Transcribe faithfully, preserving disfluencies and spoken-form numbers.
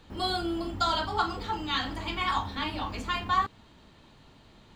มึงมึงโตแล้วปะวะมึงทำงานแล้วมึงจะให้แม่ออกให้หรอไม่ใช่ปะ